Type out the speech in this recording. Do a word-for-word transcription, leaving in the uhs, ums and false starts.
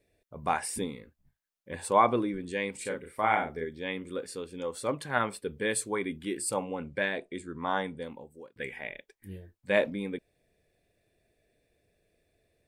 by sin. And so I believe in James chapter five there, James lets us know sometimes the best way to get someone back is remind them of what they had. Yeah. That being the